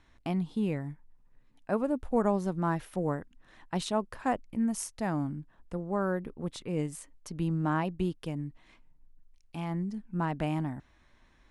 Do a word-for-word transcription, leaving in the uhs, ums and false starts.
and here, over the portals of my fort, I shall cut in the stone the word which is to be my beacon and my banner.